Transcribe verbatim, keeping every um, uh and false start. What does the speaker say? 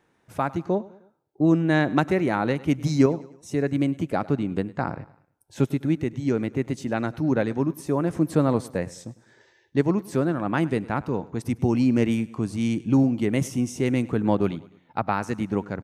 Fatico, un materiale che Dio si era dimenticato di inventare. Sostituite Dio e metteteci la natura, l'evoluzione, funziona lo stesso. L'evoluzione non ha mai inventato questi polimeri così lunghi e messi insieme in quel modo lì, a base di idrocarburi.